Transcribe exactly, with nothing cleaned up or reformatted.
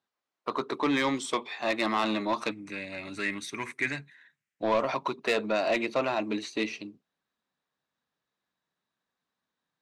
فكنت كل يوم الصبح أجي يا معلم واخد آه، زي مصروف كده، وأروح الكتاب بقى أجي طالع على البلاي ستيشن.